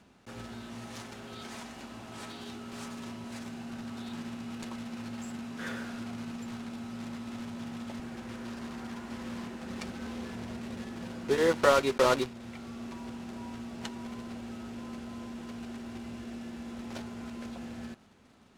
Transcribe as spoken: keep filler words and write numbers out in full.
Here, Froggy, Froggy.